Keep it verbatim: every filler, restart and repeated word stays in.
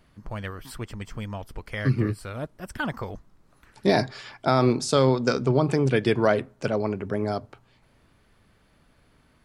point they were switching between multiple characters. Mm-hmm. So that, that's kind of cool. Yeah. Um, so the the one thing that I did write that I wanted to bring up